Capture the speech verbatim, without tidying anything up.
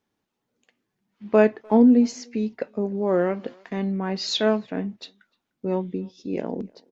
But only speak a word, and my servant will be healed.